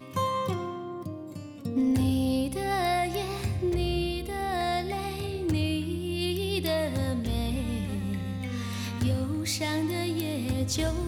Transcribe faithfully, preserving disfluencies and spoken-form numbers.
你的眼，你的泪，你的美，忧伤的夜就